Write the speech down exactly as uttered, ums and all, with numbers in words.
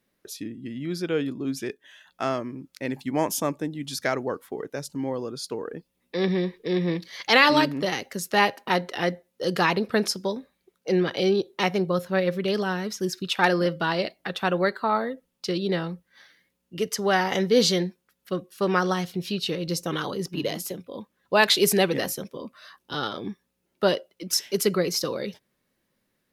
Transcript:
You, you use it or you lose it. Um, and if you want something, you just got to work for it. That's the moral of the story. Mm-hmm, mm-hmm. And I like mm-hmm. that because that I, I, a guiding principle in my, in, I think both of our everyday lives, at least we try to live by it. I try to work hard to, you know, get to where I envision for, for my life and future. It just don't always be that simple. Well, actually, it's never yeah. that simple. Um, but it's it's a great story.